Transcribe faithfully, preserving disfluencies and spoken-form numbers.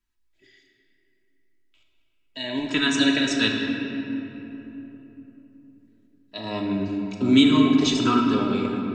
آه، ممكن اسالك انا سؤال؟ آم، مين هو مكتشف الدوره الدمويه؟